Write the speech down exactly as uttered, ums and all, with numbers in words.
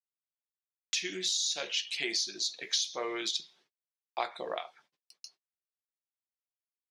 Two such cases exposed Baccarat.